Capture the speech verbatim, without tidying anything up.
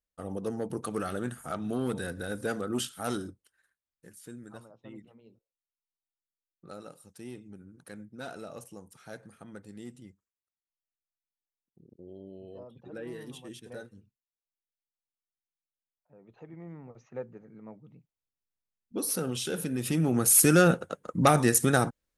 رمضان مبروك ابو العالمين حمودة، ده ده ملوش حل. الفيلم ده عمل افلام خطير. جميله. لا لا خطير، من كانت نقلة اصلا في حياة محمد هنيدي، انت بتحب وخلاه مين من يعيش عيشة الممثلات؟ تانية. آه، بتحب مين من الممثلات دل- اللي موجودين؟ بص انا مش شايف ان في ممثلة بعد ياسمين عبد